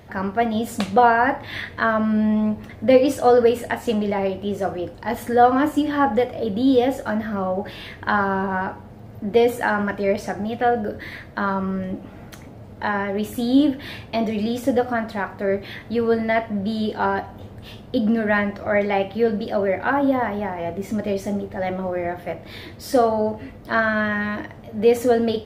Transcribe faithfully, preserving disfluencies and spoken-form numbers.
companies, but um, there is always a similarities of it. As long as you have that ideas on how uh, this uh, material submittal um, uh, receive and release to the contractor, you will not be uh, ignorant, or like you'll be aware, ah yeah yeah yeah this material submittal, I'm aware of it. So uh, this will make